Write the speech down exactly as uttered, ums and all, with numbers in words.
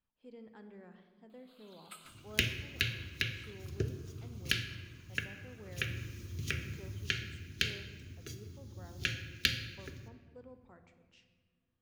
Hidden under a heather hillock or a hillock, she will wait and wait, and never weary, until she can secure a beautiful grouse or plump little partridge.